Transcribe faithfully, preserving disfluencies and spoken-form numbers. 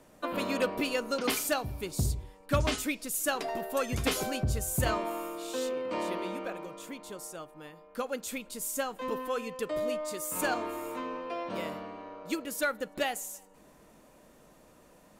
For you to be a little selfish. Go and treat yourself before you deplete yourself. Shit, Jimmy, you better go treat yourself, man. Go and treat yourself before you deplete yourself. Yeah, you deserve the best.